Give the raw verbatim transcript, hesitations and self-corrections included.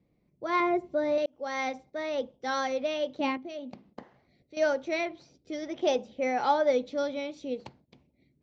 Westlake, Westlake, Dollar Day campaign. Field trips to the kids. Here are all the children's shoes.